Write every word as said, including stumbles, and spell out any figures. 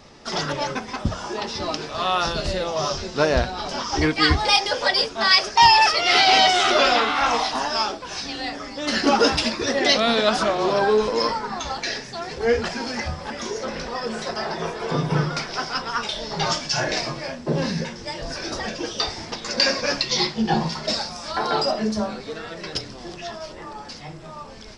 Ah, dat ja. Ik ga alleen doen voor die PlayStationers. Oh, dat is wel. Sorry. No.